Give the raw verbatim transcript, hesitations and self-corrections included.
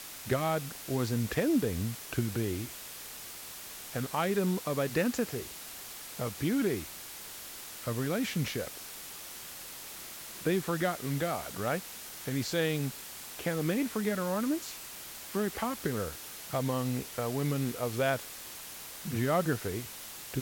God was intending to be an item of identity, of beauty, of relationship. They've forgotten God, right? And he's saying, can a maid forget her ornaments? Very popular among uh, women of that geography